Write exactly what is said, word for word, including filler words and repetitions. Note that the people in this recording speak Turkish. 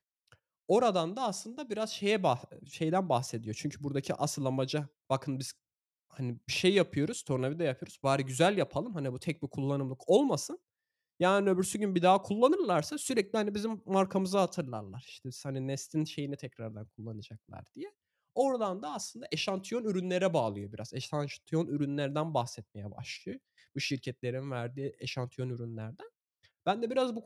Oradan da aslında biraz şeye bah şeyden bahsediyor. Çünkü buradaki asıl amacı bakın biz, hani, bir şey yapıyoruz, tornavida yapıyoruz. Bari güzel yapalım. Hani, bu tek bir kullanımlık olmasın. Yarın öbürsü gün bir daha kullanırlarsa sürekli, hani, bizim markamızı hatırlarlar. İşte, biz, hani, Nest'in şeyini tekrardan kullanacaklar diye. Oradan da aslında eşantiyon ürünlere bağlıyor biraz. Eşantiyon ürünlerden bahsetmeye başlıyor. Bu şirketlerin verdiği eşantiyon ürünlerden. Ben de biraz bu